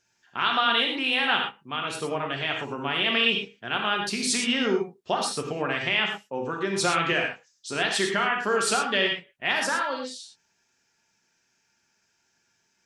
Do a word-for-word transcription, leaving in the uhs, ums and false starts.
I'm on Indiana, minus the one and a half over Miami, and I'm on T C U, plus the four and a half over Gonzaga. So that's your card for a Sunday. As always,